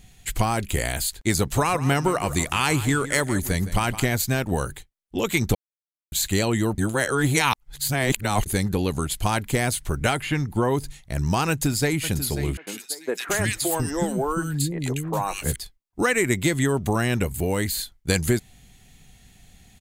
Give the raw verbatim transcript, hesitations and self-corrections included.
Podcast is a proud member of the I Hear Everything Podcast Network. Looking to scale your area? Say Nothing delivers podcast production, growth, and monetization solutions that transform your words into profit. Ready to give your brand a voice? Then visit